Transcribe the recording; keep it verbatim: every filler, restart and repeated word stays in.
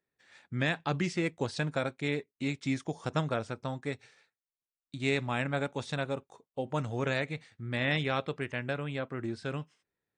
میں ابھی سے ایک کوشچن کر کے ایک چیز کو ختم کر سکتا ہوں کہ یہ مائنڈ میں اگر کوشچن اگر اوپن ہو رہا ہے کہ میں یا تو پریٹینڈر ہوں یا پروڈیوسر ہوں،